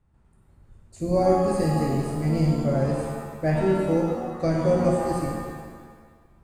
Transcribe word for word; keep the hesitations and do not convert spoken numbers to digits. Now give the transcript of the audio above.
Throughout the centuries, many empires battled for control of the sea.